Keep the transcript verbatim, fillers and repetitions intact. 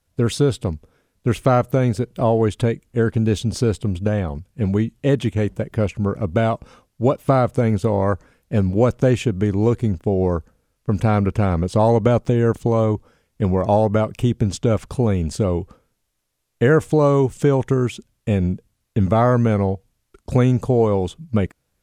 their system. There's five things that always take air-conditioned systems down, and we educate that customer about what five things are and what they should be looking for from time to time. It's all about the airflow, and we're all about keeping stuff clean. So airflow, filters, and environmental clean coils make